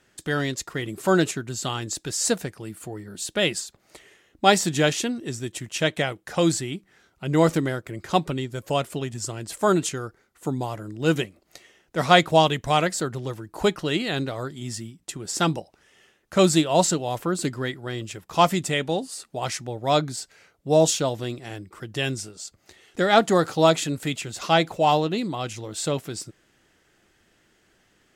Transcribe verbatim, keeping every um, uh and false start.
experience creating furniture designed specifically for your space. My suggestion is that you check out Cozy, a North American company that thoughtfully designs furniture for modern living. Their high-quality products are delivered quickly and are easy to assemble. Cozy also offers a great range of coffee tables, washable rugs, wall shelving, and credenzas. Their outdoor collection features high-quality modular sofas